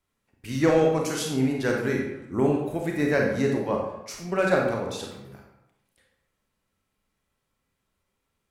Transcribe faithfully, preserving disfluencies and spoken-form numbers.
비영어권 출신 이민자들의 롱 코비드에 대한 이해도가 충분하지 않다고 지적합니다.